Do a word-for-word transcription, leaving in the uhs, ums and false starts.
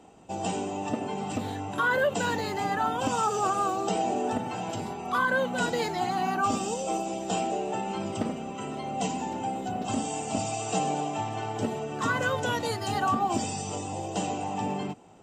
Autobahn dinero, autobahn dinero. Autobahn dinero.